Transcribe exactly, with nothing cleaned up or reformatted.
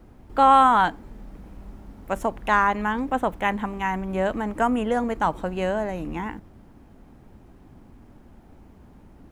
ก็ประสบการณ์มั้งประสบการณ์ทำงานมันเยอะมันก็มีเรื่องไปตอบเขาเยอะอะไรอย่างเงี้ย